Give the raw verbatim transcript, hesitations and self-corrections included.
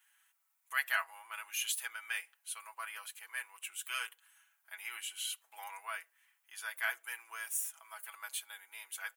breakout room, and it was just him and me, so nobody else came in, which was good, and he was just blown away. He's like, I've been with, I'm not going to mention any names, I've